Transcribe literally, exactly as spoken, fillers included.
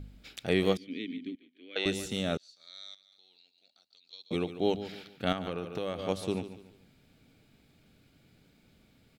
Aí você me do aí sim a grupo kan varoto a hosuru